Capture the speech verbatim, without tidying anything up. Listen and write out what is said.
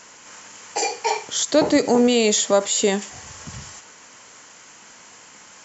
что ты умеешь вообще